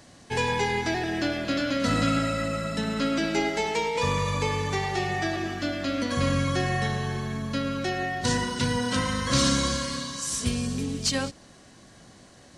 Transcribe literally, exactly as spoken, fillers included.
Xin chúc